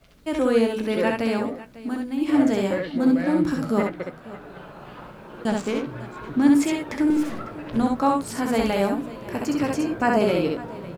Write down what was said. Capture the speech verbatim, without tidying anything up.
Royal रेगाटायाव मोननै हानजाया मोनफ्रोम फाखोआव गासै मोनसे थों नकआउट साजायलायाव खाथि खाथि बादायलायो।